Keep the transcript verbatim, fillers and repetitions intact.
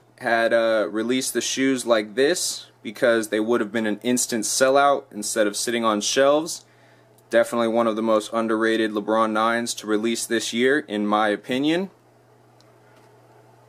had uh, released the shoes like this, because they would have been an instant sellout instead of sitting on shelves. Definitely one of the most underrated LeBron nines to release this year, in my opinion.